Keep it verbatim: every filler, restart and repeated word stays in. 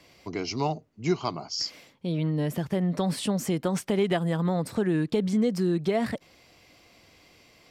engagement du Hamas. Et une certaine tension s'est installée dernièrement entre le cabinet de guerre